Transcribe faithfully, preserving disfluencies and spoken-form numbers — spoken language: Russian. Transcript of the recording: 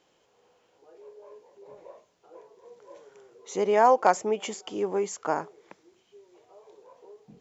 сериал космические войска